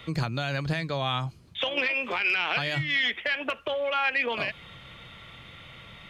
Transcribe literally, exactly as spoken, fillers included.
勤啊，有冇聽過啊？宋慶勤啊，係啊，聽得多啦呢個名。